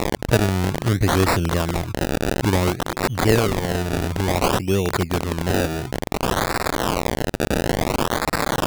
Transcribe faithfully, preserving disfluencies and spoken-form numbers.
putting in position again, you know, Daryl lost the will to get her married.